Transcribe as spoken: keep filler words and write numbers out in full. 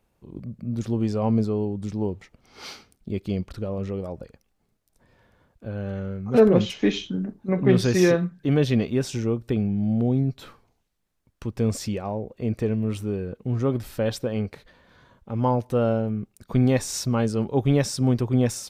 dos lobisomens ou dos lobos. E aqui em Portugal é um jogo de aldeia. Uh, mas, é, mas fixe, não conhecia. Não se, imagina, esse jogo tem muito potencial em termos de um jogo de festa em que a malta conhece-se mais ou, ou conhece-se muito ou conhece